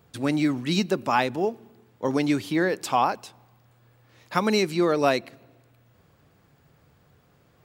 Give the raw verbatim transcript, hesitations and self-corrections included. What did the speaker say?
When you read the Bible or when you hear it taught, how many of you are like,